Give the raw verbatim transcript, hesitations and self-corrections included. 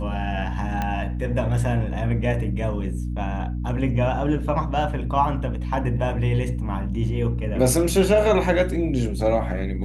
وهتبدأ مثلا الأيام الجاية تتجوز، فقبل الجو... قبل الفرح بقى في القاعة أنت بتحدد بقى بلاي ليست مع الدي جي وكده. بس مش هشغل حاجات انجلش بصراحة يعني.